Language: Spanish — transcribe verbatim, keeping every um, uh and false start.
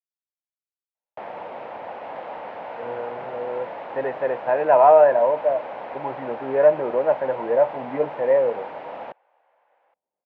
Uh, se, le, se le sale la baba de la boca como si no tuvieran neuronas, se les hubiera fundido el cerebro.